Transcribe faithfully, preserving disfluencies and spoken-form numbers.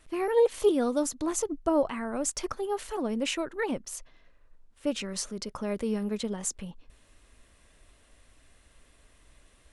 Verily feel those blessed bow arrows tickling a fellow in the short ribs, vigorously declared the younger Gillespie.